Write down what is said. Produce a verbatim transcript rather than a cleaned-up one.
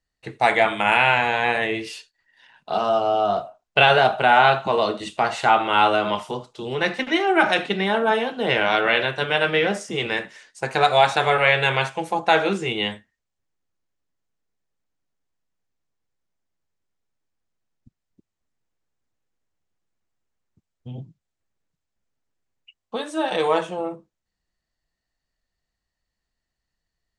que paga mais. Ah, pra, pra colo- despachar a mala é uma fortuna. É que nem a, Ry- é que nem a Ryanair. A Ryanair também era meio assim, né? Só que ela, eu achava a Ryanair mais confortávelzinha. Hum. Pois é, eu acho.